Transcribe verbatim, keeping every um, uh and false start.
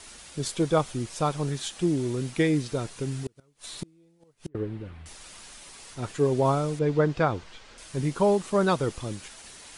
Mister Duffy sat on his stool and gazed at them without seeing or hearing them. After a while they went out, and he called for another punch.